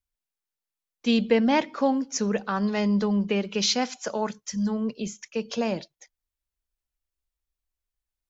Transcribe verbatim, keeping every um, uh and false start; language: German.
Die Bemerkung zur Anwendung der Geschäftsordnung ist geklärt.